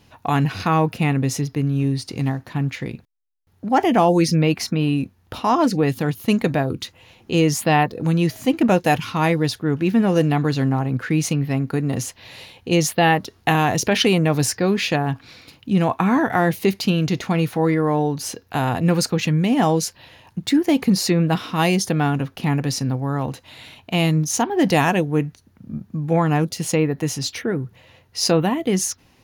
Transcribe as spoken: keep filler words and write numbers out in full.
on how cannabis has been used in our country. What it always makes me pause with or think about is that when you think about that high-risk group, even though the numbers are not increasing, thank goodness, is that, uh, especially in Nova Scotia, you know, are our fifteen to twenty-four-year-olds, uh, Nova Scotian males, do they consume the highest amount of cannabis in the world? And some of the data would borne out to say that this is true. So that is